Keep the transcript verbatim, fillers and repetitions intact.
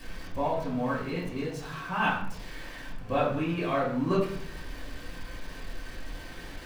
Baltimore, it is hot, but we are looking